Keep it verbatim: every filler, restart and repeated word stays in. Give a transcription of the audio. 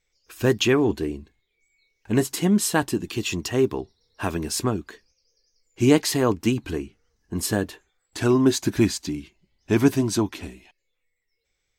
fed Geraldine, and as Tim sat at the kitchen table, having a smoke, he exhaled deeply and said, "Tell Mister Christie everything's okay."